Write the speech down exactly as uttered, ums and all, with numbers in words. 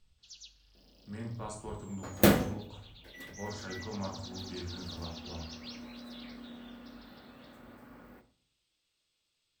Мен паспортумду коомдук Оршайком аркылуу берүүнү талап кылам.